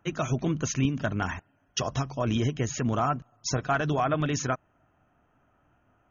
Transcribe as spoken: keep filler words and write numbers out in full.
का हुक्म तस्लीम करना है। चौथा कौल यह है कि इससे मुराद सरकार दो आलम अलैहिस्सलाम